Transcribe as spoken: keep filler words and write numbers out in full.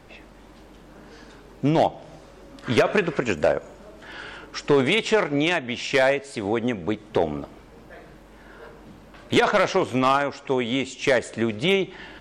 Но я предупреждаю, что вечер не обещает сегодня быть томным. Я хорошо знаю, что есть часть людей,